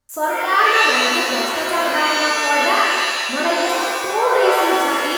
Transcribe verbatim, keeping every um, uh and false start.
सरकारले भनेको भ्रष्टाचार बारेमा पढ्दा मलाई यस्तो रिस उठ्छ कि